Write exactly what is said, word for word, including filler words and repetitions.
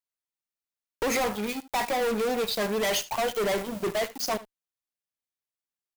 Aujourd'hui, Takayong est un village proche de la ville de Batu Santoso.